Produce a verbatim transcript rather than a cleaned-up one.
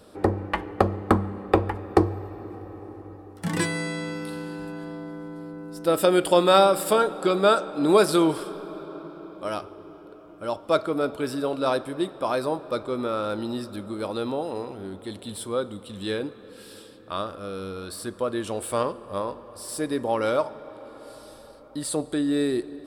C'est un fameux trois mâts, fin comme un oiseau. Voilà. Alors pas comme un président de la République, par exemple, pas comme un ministre du gouvernement, hein, quel qu'il soit, d'où qu'il vienne. Hein, euh, c'est pas des gens fins, hein, c'est des branleurs. Ils sont payés